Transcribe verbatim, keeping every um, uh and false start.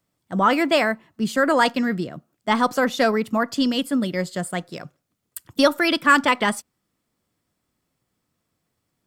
And while you're there, be sure to like and review. That helps our show reach more teammates and leaders just like you. Feel free to contact us